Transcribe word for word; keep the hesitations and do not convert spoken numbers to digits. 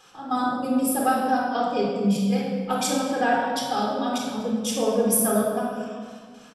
Aman bugün bir sabah kahvaltı ettim işte. Akşama kadar aç kaldım. Akşam da bir çorba, bir salata.